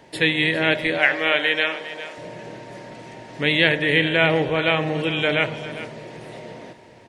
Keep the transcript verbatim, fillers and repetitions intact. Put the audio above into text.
سيئات أعمالنا من يهده الله فلا مضل له